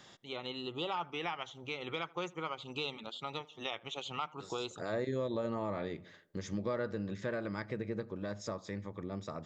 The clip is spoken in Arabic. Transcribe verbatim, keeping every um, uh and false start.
يعني اللي بيلعب بيلعب عشان جامد، اللي بيلعب كويس بيلعب عشان جامد، عشان هو جامد في اللعب، مش عشان معاه فلوس بس كويسه. ايوه، الله ينور عليك. مش مجرد ان الفرقه اللي معاك كده كده كلها تسعة وتسعين فكلها مساعده.